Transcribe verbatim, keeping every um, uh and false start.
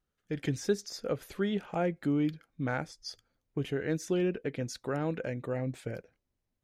It consists of three high-guyed masts which are insulated against ground and ground-fed.